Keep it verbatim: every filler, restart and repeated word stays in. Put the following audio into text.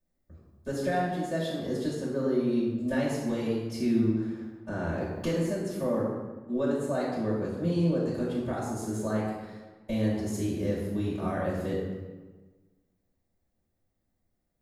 The strategy session is just a really nice way to uh, get a sense for what it's like to work with me, what the coaching process is like, and to see if we are a fit